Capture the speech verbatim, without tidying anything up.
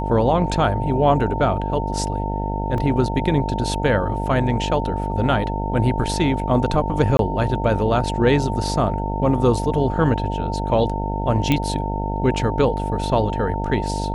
For a long time he wandered about helplessly, and he was beginning to despair of finding shelter for the night when he perceived on the top of a hill lighted by the last rays of the sun one of those little hermitages called onjitsu, which are built for solitary priests.